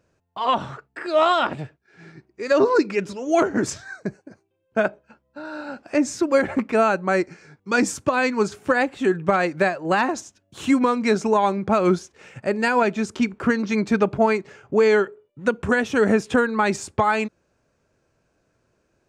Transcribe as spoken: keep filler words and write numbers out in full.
Oh, God! It only gets worse! I swear to God, my my spine was fractured by that last humongous long post, and now I just keep cringing to the point where the pressure has turned my spine